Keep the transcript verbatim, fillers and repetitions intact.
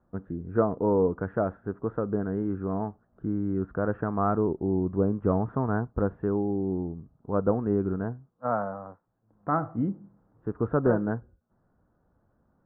Aqui, João, ô Cachaça, você ficou sabendo aí, João, que os caras chamaram o Dwayne Johnson, né, pra ser o, o Adão Negro, né? Ah, tá, e? Você ficou sabendo, né?